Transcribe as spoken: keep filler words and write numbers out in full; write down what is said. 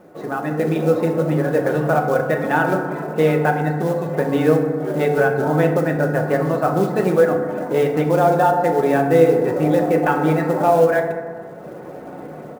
Aproximadamente mil doscientos millones de pesos para poder terminarlo, que también estuvo suspendido eh, durante un momento mientras se hacían unos ajustes. Y bueno, eh, tengo la verdad, seguridad de decirles que también es otra obra que